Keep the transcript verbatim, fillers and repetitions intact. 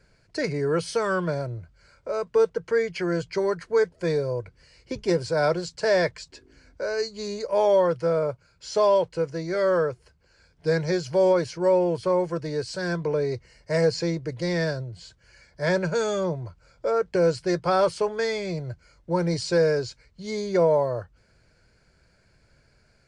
to hear a sermon. Uh, but the preacher is George Whitefield. He gives out his text. Uh, ye are the salt of the earth. Then his voice rolls over the assembly as he begins. And whom uh, does the apostle mean when he says, ye are?